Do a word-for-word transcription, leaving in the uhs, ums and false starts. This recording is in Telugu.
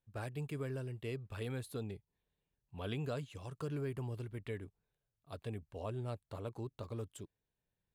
బ్యాటింగ్కి వెళ్లాలంటే భయమేస్తోంది. మలింగ యార్కర్లు వేయడం మొదలుపెట్టాడు, అతని బాల్ నా తలకు తగలొచ్చు.